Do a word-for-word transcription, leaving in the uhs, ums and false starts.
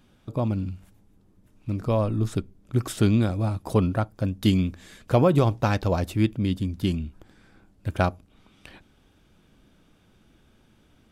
แล้วก็มันมันก็รู้สึกลึกซึ้งอะว่าคนรักกันจริงคำว่ายอมตายถวายชีวิตมีจริงๆนะครับ